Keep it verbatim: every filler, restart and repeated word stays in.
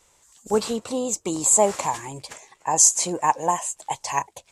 Would he please be so kind as to at last attack